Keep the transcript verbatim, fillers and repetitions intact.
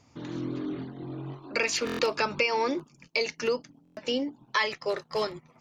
Resultó campeón el Club Racing Alcorcón.